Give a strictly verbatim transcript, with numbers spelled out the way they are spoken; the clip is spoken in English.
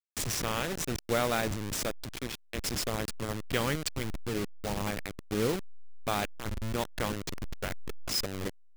exercise as well as in the substitution exercise where I'm going to include why and will, but I'm not going to distract it. So